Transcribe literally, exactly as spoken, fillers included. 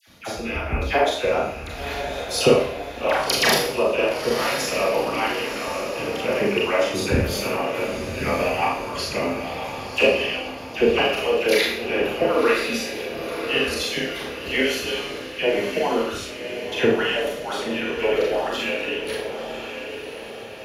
have to now attach that. So I'll let that combine set up overnight. You know, and I think the rest is safe set up and you know that how works. So the what the, the corner braces is to use the heavy corners to reinforce and get a little bit more rigidity.